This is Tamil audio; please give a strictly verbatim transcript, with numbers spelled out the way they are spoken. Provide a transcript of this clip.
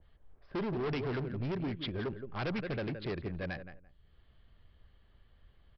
சிறு ஓடைகளும் நீர்வீழ்ச்சிகளும் அரபிக்கடலை சேர்கின்றன.